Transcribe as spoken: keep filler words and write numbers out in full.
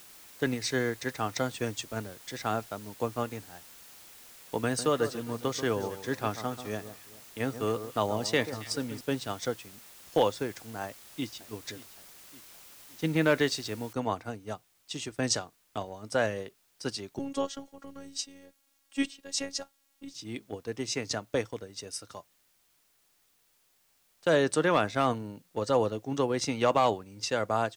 这里是职场商学院举办的职场 F M 官方电台，我们所有的节目都是由职场商学院联合老王线上私密分享社群破碎重来一起录制的。今天的这期节目跟往常一样，继续分享老王在自己工作生活中的一些具体的现象，以及我对这现象背后的一些思考。在昨天晚上，我在我的工作微信一八五零七二八